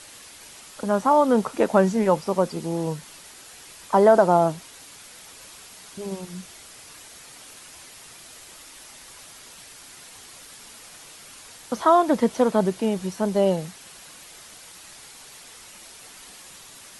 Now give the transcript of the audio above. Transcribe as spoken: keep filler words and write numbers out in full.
그냥 사원은 크게 관심이 없어가지고 가려다가 음, 사원들 대체로 다 느낌이 비슷한데